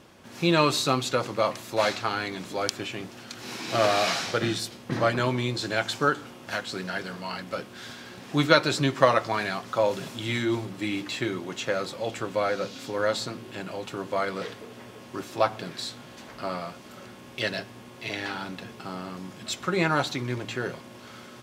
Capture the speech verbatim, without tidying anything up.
He knows some stuff about fly tying and fly fishing, uh, but he's by no means an expert. Actually, neither am I, but we've got this new product line out called U V two, which has ultraviolet fluorescent and ultraviolet reflectance uh, in it, and um, it's pretty interesting new material.